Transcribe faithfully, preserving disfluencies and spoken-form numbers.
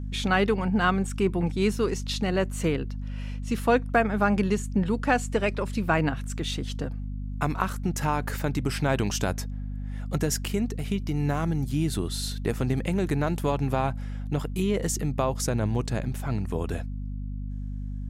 Beschneidung und Namensgebung Jesu ist schnell erzählt. Sie folgt beim Evangelisten Lukas direkt auf die Weihnachtsgeschichte. Am achten Tag fand die Beschneidung statt. Und das Kind erhielt den Namen Jesus, der von dem Engel genannt worden war, noch ehe es im Bauch seiner Mutter empfangen wurde.